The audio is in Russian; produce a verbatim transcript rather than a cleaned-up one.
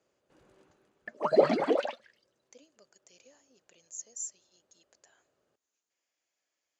Три богатыря и принцесса Египта.